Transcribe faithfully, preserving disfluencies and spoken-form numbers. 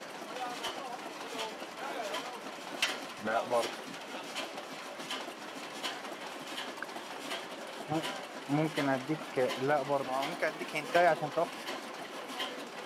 Matt Mark. ممكن اديك لا برضه ممكن اديك هنتاي عشان تاخد